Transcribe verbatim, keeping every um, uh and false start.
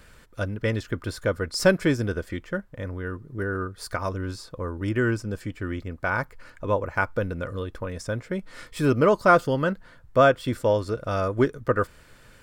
a manuscript discovered centuries into the future, and we're we're scholars or readers in the future reading back about what happened in the early twentieth century. She's a middle-class woman, but she falls, uh, with, but her